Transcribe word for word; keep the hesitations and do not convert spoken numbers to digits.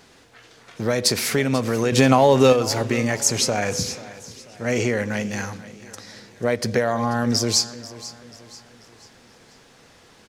The right to freedom of religion, all of those are being exercised right here and right now. The right to bear arms, there's